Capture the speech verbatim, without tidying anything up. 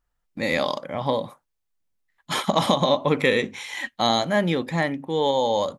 没有。然后哦，OK，啊、那你有看过